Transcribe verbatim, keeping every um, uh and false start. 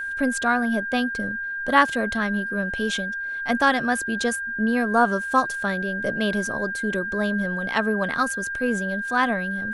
Prince Darling had thanked him, but after a time he grew impatient, and thought it must be just mere love of fault-finding that made his old tutor blame him when everyone else was praising and flattering him.